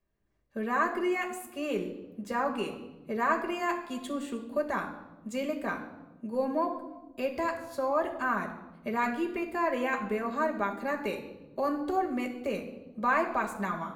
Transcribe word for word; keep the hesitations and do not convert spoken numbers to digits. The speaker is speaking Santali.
ᱨᱟᱜᱽ ᱨᱮᱭᱟᱜ ᱥᱠᱮᱞ ᱡᱟᱣᱜᱮ ᱨᱟᱜᱽ ᱨᱮᱭᱟᱜ ᱠᱤᱪᱷᱩ ᱥᱩᱠᱷᱚᱛᱟ, ᱡᱮᱞᱮᱠᱟ ᱜᱚᱢᱚᱠ, ᱮᱴᱟᱜ ᱥᱚᱨ ᱟᱨ ᱨᱟᱜᱤᱯᱮᱠᱟ ᱨᱮᱭᱟᱜ ᱵᱮᱣᱦᱟᱨ ᱵᱟᱠᱷᱨᱟᱛᱮ ᱚᱱᱛᱚᱨ ᱢᱮᱫᱛᱮ ᱵᱟᱭ ᱯᱟᱥᱱᱟᱣᱟ ᱾